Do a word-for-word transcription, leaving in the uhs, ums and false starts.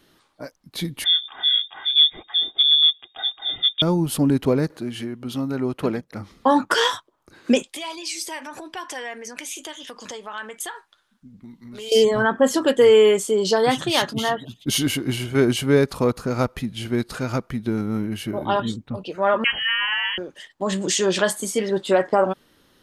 Tu, tu... Là où sont les toilettes? J'ai besoin d'aller aux toilettes, là. Encore? Mais t'es allé juste avant qu'on parte à la maison. Qu'est-ce qui t'arrive? Faut qu'on t'aille voir un médecin? Mais on a l'impression que t'es, c'est gériatrie à ton âge. Je, je, je, vais, je vais être très rapide. Je vais être très rapide. Je... Bon, alors, ok, bon, alors, euh, bon, je, je, je reste ici parce que tu vas te perdre.